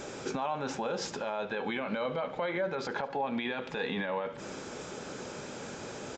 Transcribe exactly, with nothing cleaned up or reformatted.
It's not on this list uh, that we don't know about quite yet. There's a couple on Meetup that, you know,